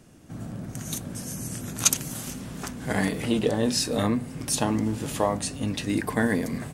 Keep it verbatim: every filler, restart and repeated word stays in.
Alright, hey guys, um, it's time to move the frogs into the aquarium.